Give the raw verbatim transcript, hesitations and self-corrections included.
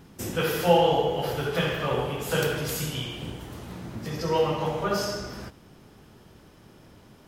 the fall of the temple in seventy C E. Since the Roman conquest,